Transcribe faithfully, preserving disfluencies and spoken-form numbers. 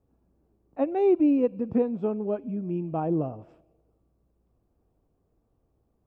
And maybe it depends on what you mean by love.